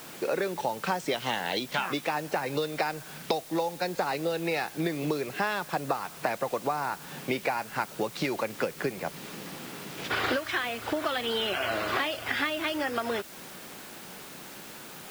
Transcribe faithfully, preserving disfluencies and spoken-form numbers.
เรื่องของค่าเสียหายมีการจ่ายเงินกันตกลงกันจ่ายเงินเนี่ย หนึ่งหมื่นห้าพัน บาทแต่ปรากฏว่ามีการหักหัวคิวกันเกิดขึ้นครับลูกชายคู่กรณีให้ให้ให้เงินมาหมื่น